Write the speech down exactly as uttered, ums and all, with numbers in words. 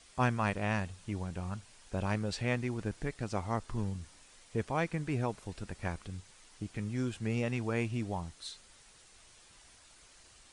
I might add," he went on, "that I'm as handy with a pick as a harpoon. If I can be helpful to the captain, he can use me any way he wants."